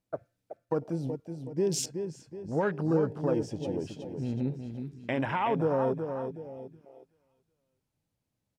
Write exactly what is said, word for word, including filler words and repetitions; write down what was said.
But this, but this, this, this work, live, play situation, mm-hmm, mm-hmm. and how the